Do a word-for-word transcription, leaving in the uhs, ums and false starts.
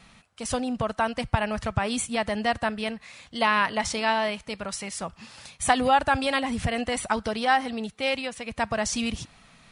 que son importantes para nuestro país y atender también la, la llegada de este proceso. Saludar también a las diferentes autoridades del Ministerio, sé que está por allí Virginia.